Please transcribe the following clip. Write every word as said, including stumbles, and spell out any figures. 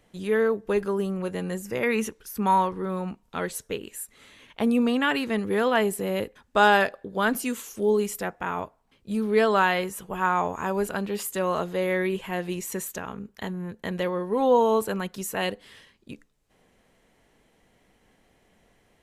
You're wiggling within this very small room or space. And you may not even realize it, but once you fully step out, you realize, wow, I was under still a very heavy system. And, and there were rules. And like you said,